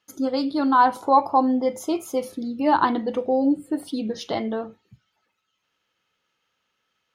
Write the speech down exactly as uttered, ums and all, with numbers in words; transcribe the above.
Die regional vorkommende Tsetse-Fliege eine Bedrohung für Viehbestände.